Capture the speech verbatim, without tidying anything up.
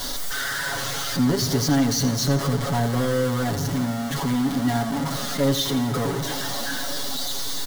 And this design is encircled by laurel wreath in green enamel, edged in gold.